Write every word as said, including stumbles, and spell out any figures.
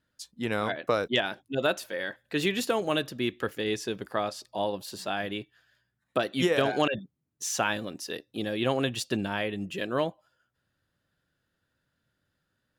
you know, right. but yeah, no, that's fair. Because you just don't want it to be pervasive across all of society, but you yeah. don't want to silence it. You know, you don't want to just deny it in general.